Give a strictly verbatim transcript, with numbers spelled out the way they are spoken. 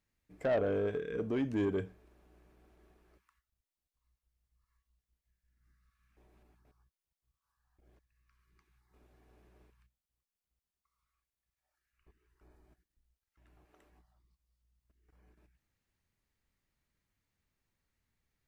Cara, é, é doideira.